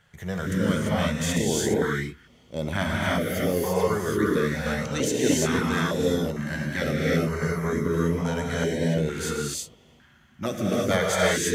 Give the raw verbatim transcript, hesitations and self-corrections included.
You can intertwine the story and have it flow through everything, but at least get them out there and get them in every room. And again, this is nothing but backstage.